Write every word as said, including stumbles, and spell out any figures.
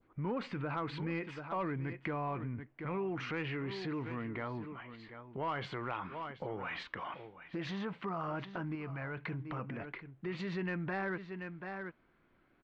Most of the housemates are in the garden. Not all treasure is silver and gold, mate. Why is the rum always gone? This is a fraud on the American public. This is an embarrassment.